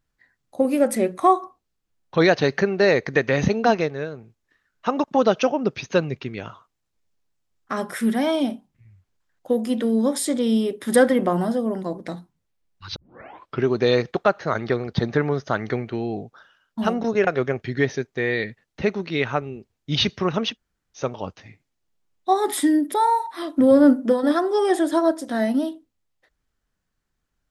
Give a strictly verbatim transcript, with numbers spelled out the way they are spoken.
거기가 제일 커? 거기가 제일 큰데, 근데 내 생각에는 한국보다 조금 더 비싼 느낌이야. 아, 그래? 거기도 확실히 부자들이 많아서 그런가 보다. 맞아. 그리고 내 똑같은 안경, 젠틀몬스터 안경도 어. 한국이랑 여기랑 비교했을 때 태국이 한 이십 퍼센트, 삼십 퍼센트 비싼 것 같아. 아, 진짜? 너는, 너는 한국에서 사갔지, 다행히?